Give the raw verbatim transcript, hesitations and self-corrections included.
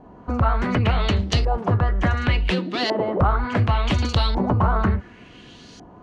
Bum bum, take up the bed and make you ready. Bum bum bum bum.